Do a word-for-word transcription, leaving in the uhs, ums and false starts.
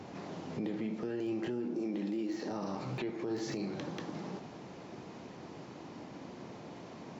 The people included in the list are Kirpal Singh.